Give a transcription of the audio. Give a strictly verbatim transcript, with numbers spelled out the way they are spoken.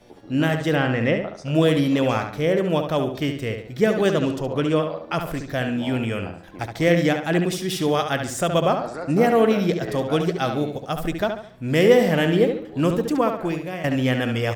na njira nene mweri-ini wa keri mwaka ukite gia gwetha mutongoria African Union. Akeria ari mucibicio wa Addis Ababa ni aroririe atongoria aguko Africa meyeheranie na uteti wa kwigayania na